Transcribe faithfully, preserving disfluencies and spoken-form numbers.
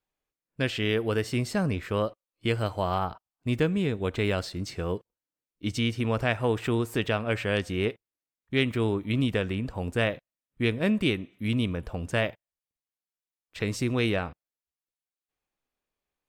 那时我的心向你说，耶和华啊，你的面我这样寻求。以及提摩太后书四章二十二节，愿主与你的灵同在，愿恩典与你们同在。诚心喂养。